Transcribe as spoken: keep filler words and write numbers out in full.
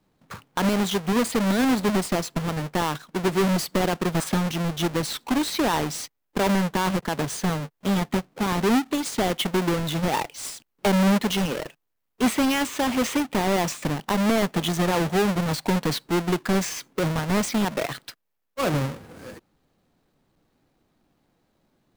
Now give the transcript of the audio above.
A menos de duas semanas do recesso parlamentar, o governo espera a aprovação de medidas cruciais para aumentar a arrecadação em até quarenta e sete bilhões de reais. É muito dinheiro. E sem essa receita extra, a meta de zerar o rombo nas contas públicas permanece em aberto. Olha,